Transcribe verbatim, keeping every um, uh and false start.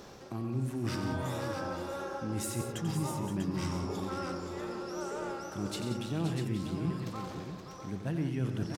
Un nouveau jour, mais c'est toujours le même jour. Quand il est bien réveillé, le balayeur de